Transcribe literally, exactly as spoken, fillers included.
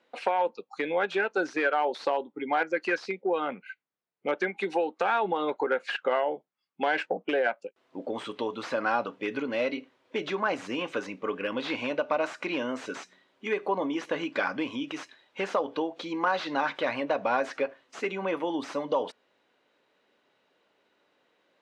falta, porque não adianta zerar o saldo primário daqui a cinco anos. Nós temos que voltar a uma âncora fiscal mais completa. O consultor do Senado, Pedro Neri, pediu mais ênfase em programas de renda para as crianças, e o economista Ricardo Henriques ressaltou que imaginar que a renda básica seria uma evolução do auxílio